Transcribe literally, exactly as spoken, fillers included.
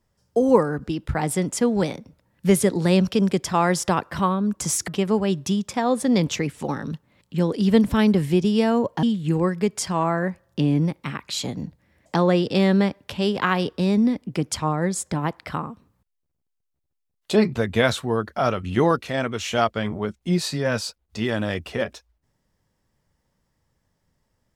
or be present to win. Visit lamkin guitars dot com to give away details and entry form. You'll even find a video of your guitar in action. L A M K I N guitars dot com. Take the guesswork out of your cannabis shopping with E C S D N A Kit.